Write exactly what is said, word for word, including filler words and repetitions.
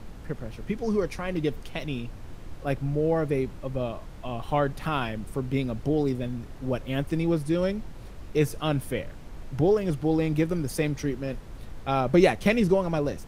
peer pressure. People who are trying to give Kenny like more of a of a, a hard time for being a bully than what Anthony was doing is unfair. Bullying is bullying. Give them the same treatment. Uh, but yeah, Kenny's going on my list.